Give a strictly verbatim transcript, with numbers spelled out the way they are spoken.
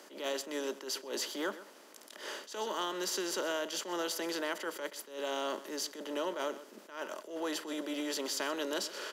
You guys knew that this was here. So um, this is uh, just one of those things in After Effects that uh, is good to know about. Not always will you be using sound in this,